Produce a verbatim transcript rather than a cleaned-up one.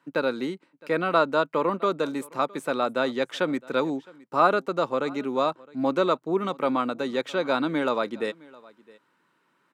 ಎಂಟರಲ್ಲಿ ಕೆನಡಾದ ಟೊರೊಂಟೊದಲ್ಲಿ ಸ್ಥಾಪಿಸಲಾದ ಯಕ್ಷಮಿತ್ರವು ಭಾರತದ ಹೊರಗಿರುವ ಮೊದಲ ಪೂರ್ಣ ಪ್ರಮಾಣದ ಯಕ್ಷಗಾನ ಮೇಳವಾಗಿದೆ.